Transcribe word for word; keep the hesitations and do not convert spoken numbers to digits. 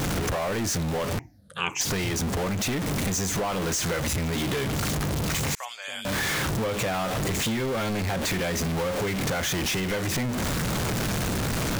priorities and what actually is important to you is just write a list of everything that you do. From there, work out if you only had two days in the work week to actually achieve everything,